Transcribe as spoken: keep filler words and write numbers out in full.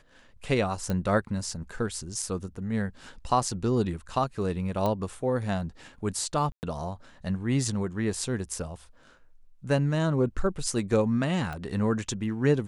chaos and darkness and curses, so that the mere possibility of calculating it all beforehand would stop it all, and reason would reassert itself, then man would purposely go mad in order to be rid of